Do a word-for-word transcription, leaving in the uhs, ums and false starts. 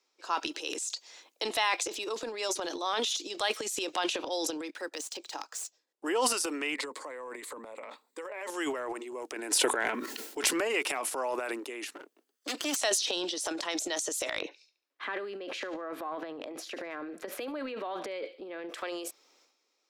copy-paste. In fact, if you open Reels when it launched, you'd likely see a bunch of old and repurposed TikToks. Reels is a major priority for Meta. They're everywhere when you open Instagram, which may account for all that engagement. Yuki says change is sometimes necessary. How do we make sure we're evolving Instagram the same way we evolved it, you know, in twenty